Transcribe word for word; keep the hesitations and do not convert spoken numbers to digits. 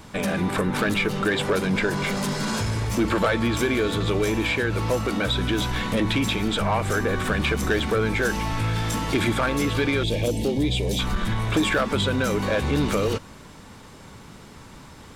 And from Friendship Grace Brethren Church. We provide these videos as a way to share the pulpit messages and teachings offered at Friendship Grace Brethren Church. If you find these videos a helpful resource, please drop us a note at info